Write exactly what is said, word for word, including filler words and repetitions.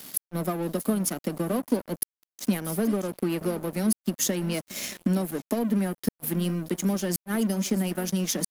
funkcjonowało do końca tego roku. Od stycznia nowego roku jego obowiązki przejmie nowy podmiot. W nim być może znajdą się najważniejsze